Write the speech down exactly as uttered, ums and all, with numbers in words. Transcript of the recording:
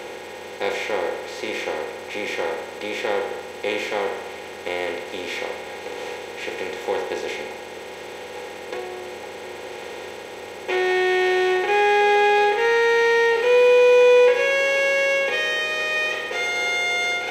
F sharp, C sharp, G sharp, D sharp, A sharp, and E sharp, shifting to fourth position.